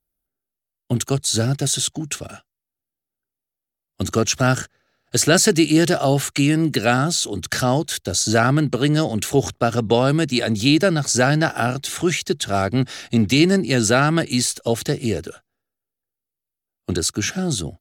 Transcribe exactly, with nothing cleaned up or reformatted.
Und Gott sah, dass es gut war. Und Gott sprach: Es lasse die Erde aufgehen, Gras und Kraut, das Samen bringe, und fruchtbare Bäume, die ein jeder nach seiner Art Früchte tragen, in denen ihr Same ist auf der Erde. Und es geschah so.